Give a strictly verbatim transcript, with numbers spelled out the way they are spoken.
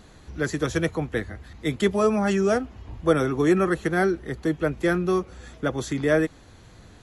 La situación es compleja. ¿En qué podemos ayudar? Bueno, del gobierno regional estoy planteando la posibilidad de